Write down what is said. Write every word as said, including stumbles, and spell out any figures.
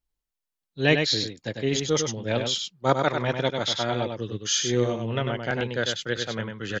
L'èxit d'aquells dos models va permetre passar a la producció amb una mecànica expressament projectada.